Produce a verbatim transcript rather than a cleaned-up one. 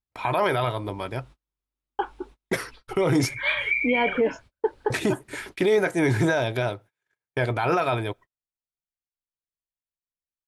바람에 날아간단 말이야. 그럼 이제 야, 대, 비- 비행기 낚시는 그냥 약간 약간 날아가는 역.